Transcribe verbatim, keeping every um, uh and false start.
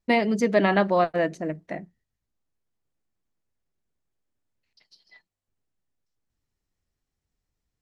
मैं मुझे बनाना बहुत अच्छा लगता है।